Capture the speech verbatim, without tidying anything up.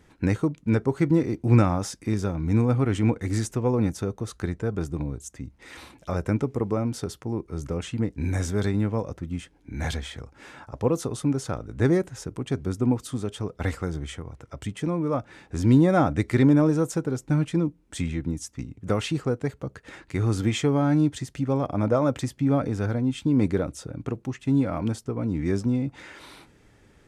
Nechob, nepochybně i u nás, i za minulého režimu existovalo něco jako skryté bezdomovectví. Ale tento problém se spolu s dalšími nezveřejňoval a tudíž neřešil. A po roce osmdesát devět se počet bezdomovců začal rychle zvyšovat. A příčinou byla zmíněná dekriminalizace trestného činu příživnictví. V dalších letech pak k jeho zvyšování přispívala a nadále přispívá i zahraniční migrace, propuštění a amnestování vězni,